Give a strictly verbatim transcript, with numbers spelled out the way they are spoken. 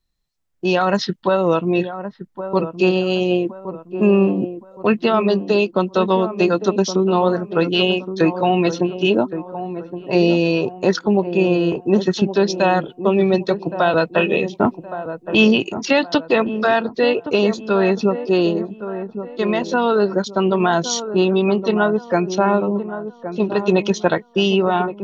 y ahora sí puedo Y dormir, ahora sí puedo dormir, porque mm, porque mm, últimamente con todo, te digo, todo últimamente eso con nuevo todo, del te digo, todo eso proyecto y nuevo del cómo me he sentido, proyecto y cómo me he sentido, eh, es como que eh, es necesito como estar que con mi mente necesito estar ocupada, tal con mi vez, mente ¿no? ocupada, tal vez, Y ¿no? cierto que en Y parte cierto que en esto es lo parte que, esto es lo que me ha que, estado desgastando que me ha más, estado que mi mente desgastando no ha más, que mi descansado, mente no ha siempre descansado, tiene que estar siempre tiene activa,